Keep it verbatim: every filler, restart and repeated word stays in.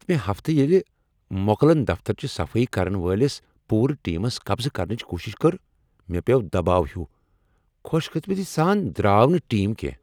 پٔتمہ ہفتہٕ ییٚلہ موکلن دفترٕچہِ صفٲیی کرن وٲلس پوٗرٕ ٹیمس قبضہٕ کرنٕچ کوٗشش کٔر، مےٚ پیوٚو دباو ہیُو۔ خوش قسمتی سان درٛاو نہٕ ٹیم کینٛہہ۔